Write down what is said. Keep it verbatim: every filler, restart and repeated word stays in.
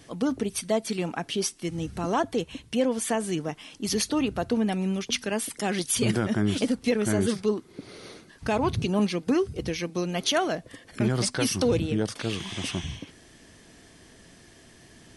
был председателем Общественной палаты первого созыва. Из истории потом вы нам немножечко расскажете. Да, конечно. Этот первый конечно. созыв был короткий, но он же был, это же было начало я расскажу, истории. Я расскажу, хорошо.